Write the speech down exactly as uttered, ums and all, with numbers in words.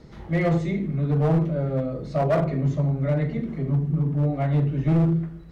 Mais aussi, nous devons euh, savoir que nous sommes une grande équipe, que nous, nous pouvons gagner toujours